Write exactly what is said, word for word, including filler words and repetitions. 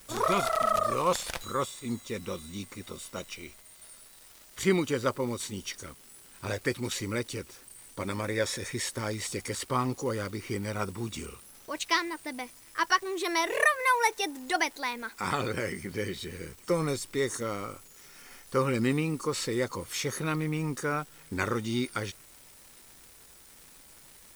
Dost, dost, prosím tě, dost, díky, to stačí. Přijmu tě za pomocníčka, ale teď musím letět. Pana Maria se chystá jistě ke spánku a já bych ji nerad budil. Počkám na tebe a pak můžeme rovnou letět do Betléma. Ale kdeže, to nespěchá. Tohle miminko se jako všechna miminka narodí až